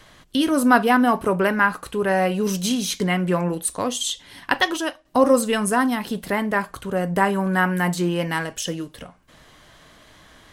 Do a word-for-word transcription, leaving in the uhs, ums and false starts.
I rozmawiamy o problemach, które już dziś gnębią ludzkość, a także o rozwiązaniach i trendach, które dają nam nadzieję na lepsze jutro.